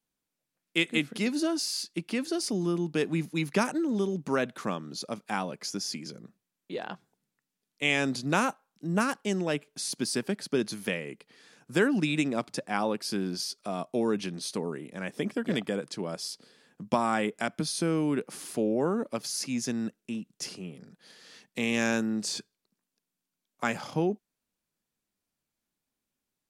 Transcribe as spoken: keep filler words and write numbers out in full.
it, it gives you. us it gives us a little bit. We've we've gotten little breadcrumbs of Alex this season. Yeah, and not not in like specifics, but it's vague. They're leading up to Alex's uh, origin story, and I think they're going to yeah. get it to us by episode four of season eighteen. And I hope